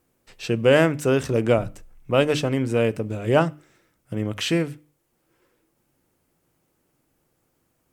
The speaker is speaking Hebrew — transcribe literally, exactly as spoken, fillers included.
שבהם צריך לגעת. ברגע שאני מזהה את הבעיה, אני מקשיב,